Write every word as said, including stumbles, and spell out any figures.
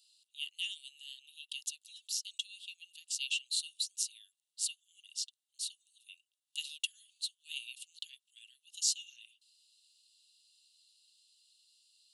Yet now and then he gets a glimpse into a human vexation so sincere, so honest, and so moving, that he turns away from the typewriter with a sigh.